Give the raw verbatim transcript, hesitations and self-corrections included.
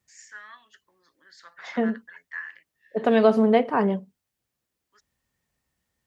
de como eu sou apaixonada pela Itália. Eu também gosto muito da Itália.